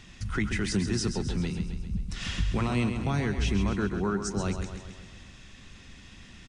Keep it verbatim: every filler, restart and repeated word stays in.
creatures invisible to me. When I inquired, she muttered words like,